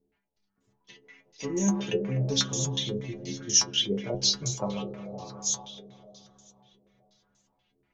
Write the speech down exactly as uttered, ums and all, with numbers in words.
Sonia freqüentes com els científics i societats instal·lades a la zona.